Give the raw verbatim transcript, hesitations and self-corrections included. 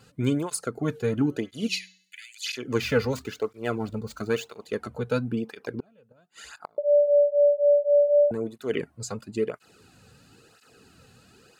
не нес какой-то лютой дичь, вообще жесткий, чтобы меня можно было сказать, что вот я какой-то отбитый и так далее, да, на аудитории, на самом-то деле.